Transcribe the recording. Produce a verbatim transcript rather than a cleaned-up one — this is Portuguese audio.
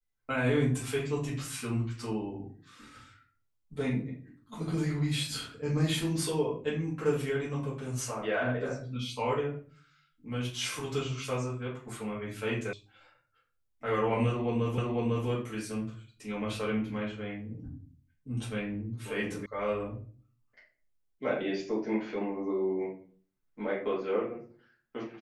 Ah, eu entendo. Foi aquele tipo de filme que tu. Bem, como é que eu digo isto? É mais filme só. É mesmo para ver e não para pensar. Tu Yeah, não yeah. pensas na história, mas desfrutas do que estás a ver, porque o filme é bem feito. Agora, o Amador, o Amador, o Amador, por exemplo, tinha uma história muito mais bem, muito bem feita, Uhum. educada. Mano, e este último filme do Michael Jordan?